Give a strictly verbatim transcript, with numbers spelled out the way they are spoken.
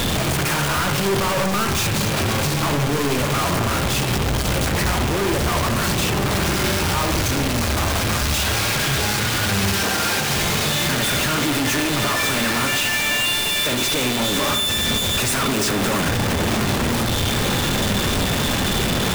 I can't argue about a match. I'll worry about a match. I can't worry about a match. I'll dream about a match. And if I can't even dream about playing a match, then it's game over. Because that means I'm done.